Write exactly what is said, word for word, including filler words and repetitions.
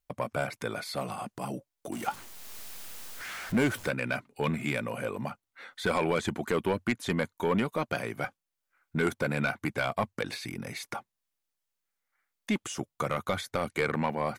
tapa päästellä salaa paukkuja. Nyhtänenä on hieno helma. Se haluaisi pukeutua pitsimekkoon joka päivä. Nyhtänenä pitää appelsiineista. Tipsukka rakastaa kermavaahtoa